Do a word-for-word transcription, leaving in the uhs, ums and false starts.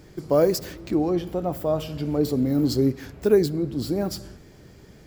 que hoje está na faixa de mais ou menos aí três mil e duzentos.